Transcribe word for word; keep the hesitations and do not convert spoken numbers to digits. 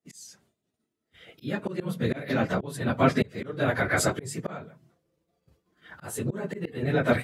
Y ya podemos pegar el altavoz en la parte inferior de la carcasa principal. Asegúrate de tener la tarjeta